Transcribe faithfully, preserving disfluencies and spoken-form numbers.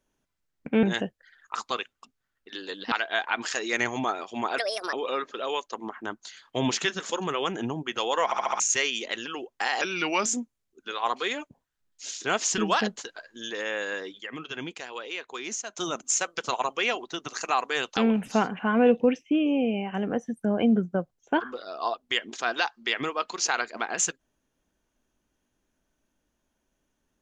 امم. آه، اخترق ال- ال- على- عم خ- يعني هم هم قالوا ايه هم؟ قالوا في الاول طب ما احنا، هو مشكله الفورمولا واحد انهم بيدوروا على ازاي يقللوا اقل وزن للعربيه، في نفس بالظبط. الوقت ل- يعملوا ديناميكا هوائيه كويسه تقدر تثبت العربيه وتقدر تخلي العربيه تتهوى. امم. ف... فعملوا كرسي على مقاس السواقين بالظبط، ب- صح؟ آه، بيع- فلا بيعملوا بقى كرسي على مقاس